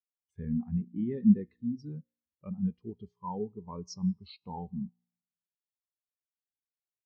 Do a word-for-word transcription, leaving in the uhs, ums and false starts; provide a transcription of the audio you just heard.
Fällen. Eine Ehe in der Krise, dann eine tote Frau, gewaltsam gestorben.